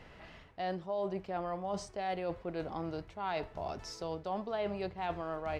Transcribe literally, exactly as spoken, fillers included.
and hold the camera more steady or put it on the tripod. So don't blame your camera right